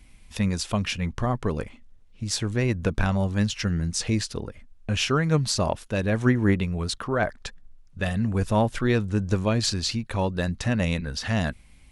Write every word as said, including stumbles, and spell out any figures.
Everything is functioning properly. He surveyed the panel of instruments hastily, assuring himself that every reading was correct. Then, with all three of the devices he called antennae in his hand,